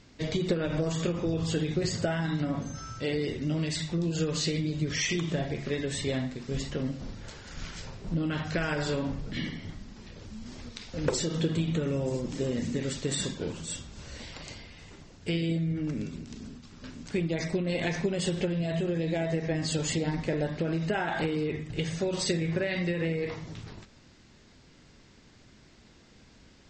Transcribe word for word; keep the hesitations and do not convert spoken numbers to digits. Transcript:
Il titolo al vostro corso di quest'anno è non escluso segni di uscita, che credo sia anche questo non a caso il sottotitolo de, dello stesso corso. E, quindi alcune, alcune sottolineature legate penso sia anche all'attualità e, e forse riprendere